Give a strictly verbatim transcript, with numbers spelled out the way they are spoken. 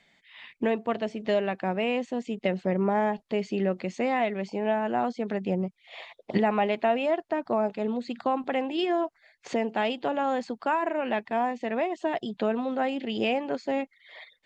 No importa si te duele la cabeza, si te enfermaste, si lo que sea, el vecino de al lado siempre tiene la maleta abierta con aquel musicón prendido, sentadito al lado de su carro, la caja de cerveza y todo el mundo ahí riéndose.